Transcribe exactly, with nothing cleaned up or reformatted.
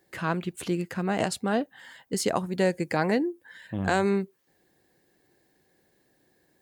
kam die Pflegekammer erstmal, ist ja auch wieder gegangen. Mhm. Ähm,